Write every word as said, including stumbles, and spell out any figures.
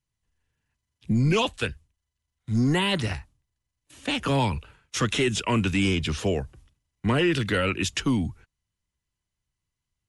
Nothing. Nada. Feck all for kids under the age of four. My little girl is two.